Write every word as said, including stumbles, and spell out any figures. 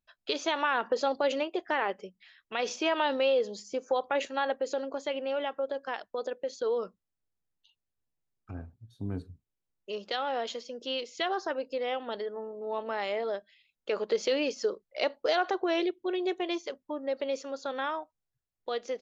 Porque se amar, a pessoa não pode nem ter caráter. Mas se amar mesmo, se for apaixonada, a pessoa não consegue nem olhar pra outra, ca- pra outra pessoa. É, isso mesmo. Então, eu acho assim que se ela sabe que, né, o marido não, não ama ela, que aconteceu isso, é, ela tá com ele por independência, por independência emocional. Pode ser